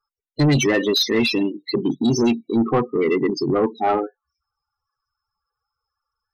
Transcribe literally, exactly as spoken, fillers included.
Image registration could be easily incorporated into low-power